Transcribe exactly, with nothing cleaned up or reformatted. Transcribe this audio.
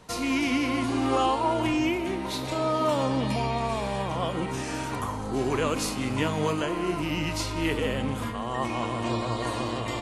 勤劳一生忙，苦了亲娘我泪千行。